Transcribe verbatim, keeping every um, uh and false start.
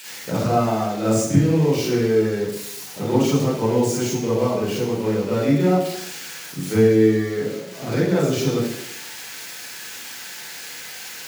ככה להסביר לו שהגול שלך כבר לא עושה שום דבר, באר שבע כבר ירדה ליגה, והרגע הזה של...